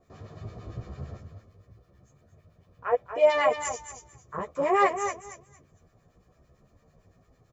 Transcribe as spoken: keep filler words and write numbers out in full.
Опять! Опять!